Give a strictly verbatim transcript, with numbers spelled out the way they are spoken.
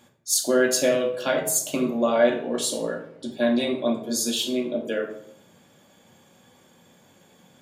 Square-tailed kites can glide or soar, depending on the positioning of their